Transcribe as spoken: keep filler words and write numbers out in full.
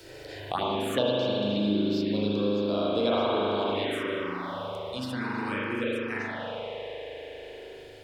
Um, seventeen years when the Birds, uh, they got one hundred one against uh, Eastern Illinois. I believe that was